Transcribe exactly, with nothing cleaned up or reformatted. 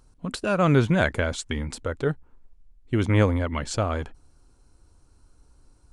"What's that on his neck?" asked the inspector. He was kneeling at my side.